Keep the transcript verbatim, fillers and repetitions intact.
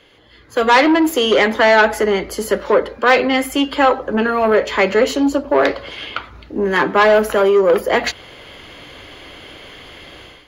So vitamin C, antioxidant to support brightness, sea kelp, mineral-rich hydration support, and that biocellulose extract.